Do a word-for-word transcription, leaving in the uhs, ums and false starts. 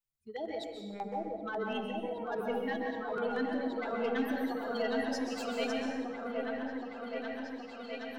ciudades como Madrid, Barcelona, ordenanzas, ordenanzas, ordenanzas, ordenanzas, ordenanzas, ordenanzas, ordenanzas,